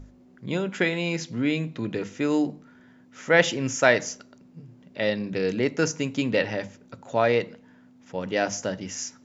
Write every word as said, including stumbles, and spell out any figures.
new trainees bring to the field fresh insights and the latest thinking that have acquired for their studies